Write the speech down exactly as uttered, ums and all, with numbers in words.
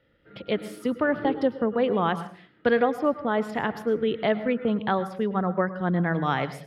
It's super effective for weight loss, but it also applies to absolutely everything else we want to work on in our lives.